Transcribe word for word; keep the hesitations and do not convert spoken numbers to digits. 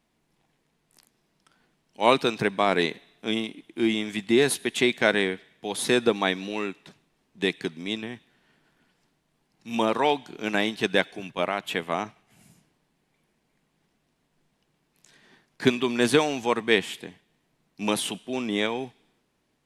O altă întrebare. Îi, îi invidiez pe cei care posedă mai mult decât mine? Mă rog înainte de a cumpăra ceva? Când Dumnezeu îmi vorbește, mă supun eu